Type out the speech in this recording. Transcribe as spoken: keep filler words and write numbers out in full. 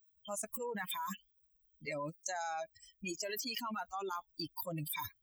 รอสักครู่นะคะเดี๋ยวจะมีเจ้าหน้าที่เข้ามาต้อนรับอีกคนหนึ่งค่ะ